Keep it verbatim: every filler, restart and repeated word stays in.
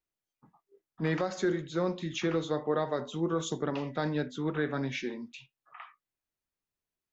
Nei vasti orizzonti il cielo svaporava azzurro sopra montagne azzurre evanescenti.